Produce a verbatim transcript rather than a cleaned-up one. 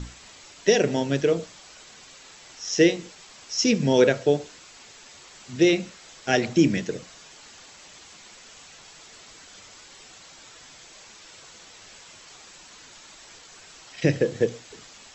termómetro, C, sismógrafo, D, altímetro.